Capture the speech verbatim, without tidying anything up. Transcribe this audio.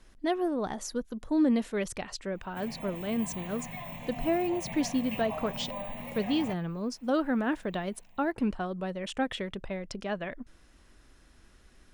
Nevertheless, with the pulmoniferous gastropods, or land snails, the pairing is preceded by courtship, for these animals, though hermaphrodites, are compelled by their structure to pair together.